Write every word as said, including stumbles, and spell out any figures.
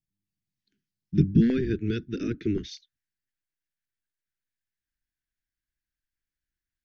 The boy had met the alchemist.